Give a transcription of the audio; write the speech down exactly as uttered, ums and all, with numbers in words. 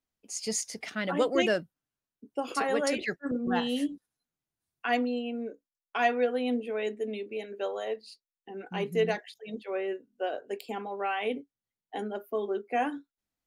It's just to kind of I what were the the t what took highlight your for breath? me I mean, I really enjoyed the Nubian Village, and I did Mhm. actually enjoy the the camel ride and the felucca.